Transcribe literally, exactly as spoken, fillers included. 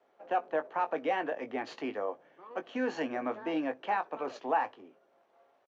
up their propaganda against Tito, accusing him of being a capitalist lackey.